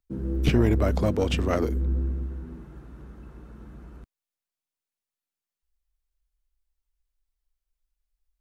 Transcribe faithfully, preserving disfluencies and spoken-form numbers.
Curated by Club Ultraviolet.